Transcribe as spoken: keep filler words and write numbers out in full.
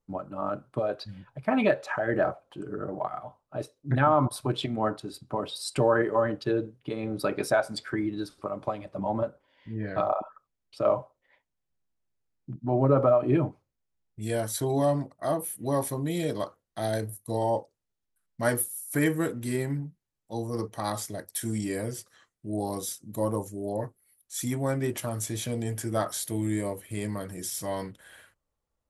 whatnot, but mm-hmm. I kind of got tired after a while. I now I'm switching more to more story-oriented games, like Assassin's Creed is what I'm playing at the moment. Yeah. Uh, so, well, what about you? Yeah, so um, I've well for me, like I've got my favorite game over the past like two years was God of War. See, when they transitioned into that story of him and his son,